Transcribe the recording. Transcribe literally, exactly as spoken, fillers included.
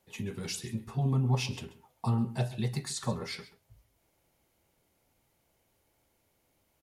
University in Pullman, Washington, on an athletic scholarship.